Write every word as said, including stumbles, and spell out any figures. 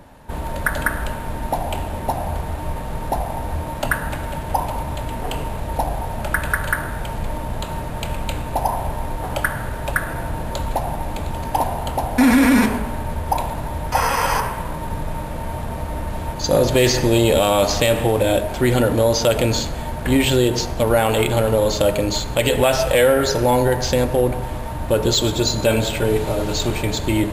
So it's basically uh, sampled at three hundred milliseconds. Usually it's around eight hundred milliseconds. I get less errors the longer it's sampled, but this was just to demonstrate uh, the switching speed.